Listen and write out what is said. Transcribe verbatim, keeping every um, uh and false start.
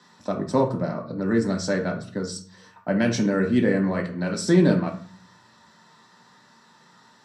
I thought we'd talk about. And the reason I say that is because I mentioned Naruhide, I'm like, I've never seen him.